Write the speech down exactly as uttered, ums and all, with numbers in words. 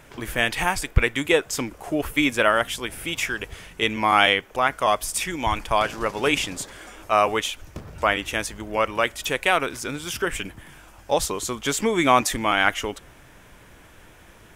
fantastic, but I do get some cool feeds that are actually featured in my Black Ops two montage Revelations, uh, which, by any chance, if you would like to check out, is in the description. Also, so just moving on to my actual